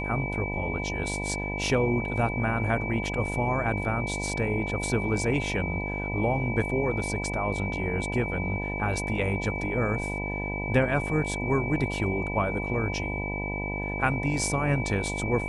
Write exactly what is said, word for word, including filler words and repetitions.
anthropologists showed that man had reached a far advanced stage of civilization long before the six thousand years given as the age of the earth, their efforts were ridiculed by the clergy. And these scientists were